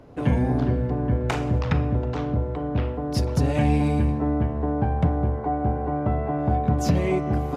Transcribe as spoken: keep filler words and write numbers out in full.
Today, and take